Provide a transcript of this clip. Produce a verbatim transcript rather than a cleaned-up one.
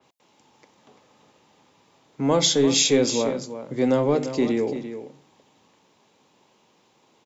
маша исчезла, виноват кирилл.